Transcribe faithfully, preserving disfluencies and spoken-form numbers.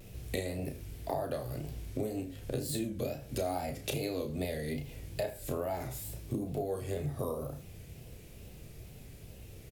in Ardon. When Azubah died, Caleb married Ephrath, who bore him Hur.